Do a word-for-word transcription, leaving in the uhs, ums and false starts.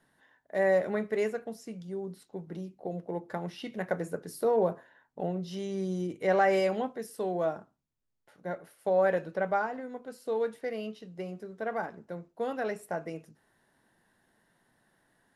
Eh, uma empresa conseguiu descobrir como colocar um chip na cabeça da pessoa, onde ela é uma pessoa ga fora do trabalho e uma pessoa diferente dentro do trabalho. Então, quando ela está dentro